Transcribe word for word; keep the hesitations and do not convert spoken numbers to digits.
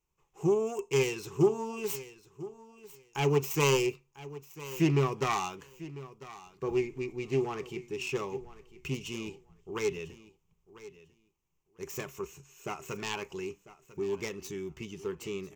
Who is whose? I would say, I would say female dog. Female dog. But we, we, we do want to keep this show P G rated. Rated. Except for th- thematically, we will get into P G thirteen